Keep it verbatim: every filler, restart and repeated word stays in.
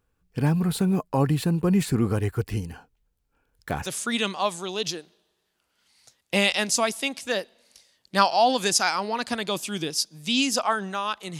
राम्रोसँग अडिसन पनि सुरु गरेको थिइनँ। काश। The freedom of religion. And, and so I think that now all of this, I, I want to kind of go through this. These are not in